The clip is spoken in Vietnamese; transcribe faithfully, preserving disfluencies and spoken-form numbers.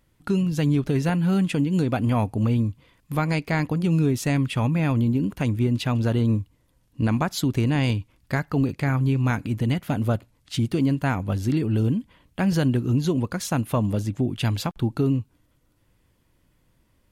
Cưng dành nhiều thời gian hơn cho những người bạn nhỏ của mình và ngày càng có nhiều người xem chó mèo như những thành viên trong gia đình. Nắm bắt xu thế này, các công nghệ cao như mạng Internet vạn vật, trí tuệ nhân tạo và dữ liệu lớn đang dần được ứng dụng vào các sản phẩm và dịch vụ chăm sóc thú cưng.